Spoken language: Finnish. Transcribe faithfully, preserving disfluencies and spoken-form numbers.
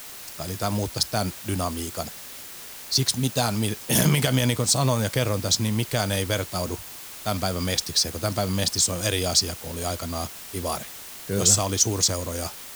Eli tämä muuttaisi tämän dynamiikan. Siksi mitään, minkä minä niin sanon ja kerron tässä, niin mikään ei vertaudu tämän päivän mestikseen, kun tämän päivän mestis on eri asia kuin oli aikanaan Ivari, Kyllä. jossa oli suurseuroja